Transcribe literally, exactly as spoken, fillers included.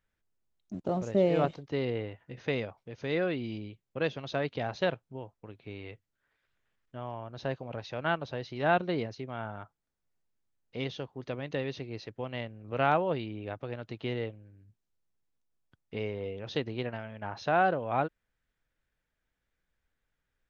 Por eso es Entonces, bastante, es feo, es feo y por eso no sabés qué hacer vos, porque no, no sabés cómo reaccionar, no sabés si darle y encima eso justamente hay veces que se ponen bravos y capaz que no te quieren, eh, no sé, te quieren amenazar o algo